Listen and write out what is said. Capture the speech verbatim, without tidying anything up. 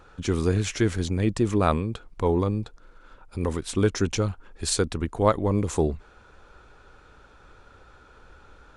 Much of the history of his native land, Poland, and of its literature is said to be quite wonderful.